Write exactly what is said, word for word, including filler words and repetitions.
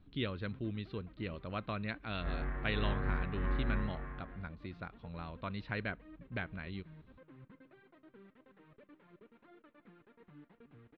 เกี่ยวแชมพูมีส่วนเกี่ยวแต่ว่าตอนนี้เอ่อไปลองหาดูที่มันเหมาะกับหนังศีรษะของเราตอนนี้ใช้แบบแบบไหนอยู่